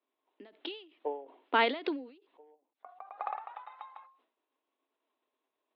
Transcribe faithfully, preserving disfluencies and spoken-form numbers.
नक्की? हो. पाहिलाय तू मूवी?